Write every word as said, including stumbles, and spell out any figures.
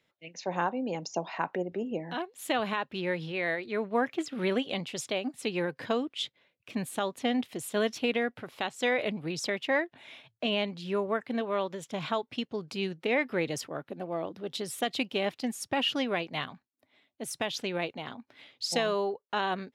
Thanks for having me. I'm so happy to be here. I'm so happy you're here. Your work is really interesting. So, you're a coach, consultant, facilitator, professor, and researcher. And your work in the world is to help people do their greatest work in the world, which is such a gift, and especially right now. Especially right now. Yeah. So, um,